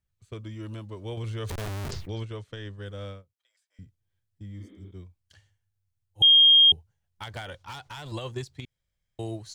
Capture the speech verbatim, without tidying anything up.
So do you remember what was your favorite, what was your favorite uh piece he, he used to do? I got it. I I love this piece.